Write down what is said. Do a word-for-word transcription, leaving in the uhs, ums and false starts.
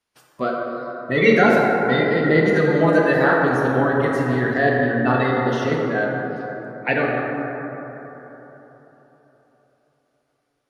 But maybe it doesn't. May maybe the more that it happens, the more it gets into your head and you're not able to shake that. I don't know.